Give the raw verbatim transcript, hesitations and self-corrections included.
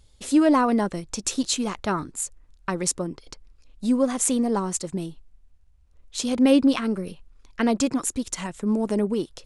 "If you allow another to teach you that dance," I responded, "you will have seen the last of me." She had made me angry, and I did not speak to her for more than a week.